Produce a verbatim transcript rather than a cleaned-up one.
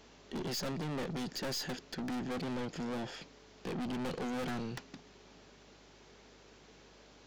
It is something that we just have to be very mindful of, that we do not overrun.